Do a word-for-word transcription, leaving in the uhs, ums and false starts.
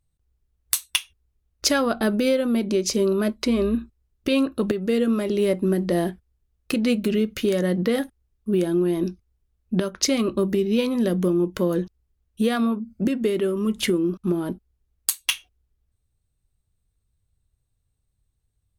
Cawa abiro me odiechieng' matin piny obibedo maliet mada ki digri piero adek wi ang'wen, dok ceng obiryeny labongo pol, yamo bibedo mucung mot.